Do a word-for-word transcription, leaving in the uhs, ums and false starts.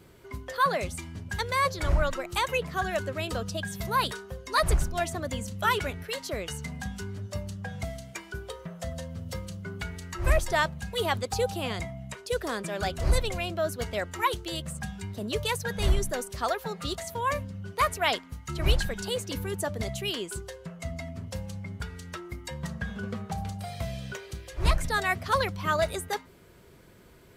Colors. Imagine a world where every color of the rainbow takes flight. Let's explore some of these vibrant creatures. First up, we have the toucan. Toucans are like living rainbows with their bright beaks. Can you guess what they use those colorful beaks for? That's right, to reach for tasty fruits up in the trees. Next on our color palette is the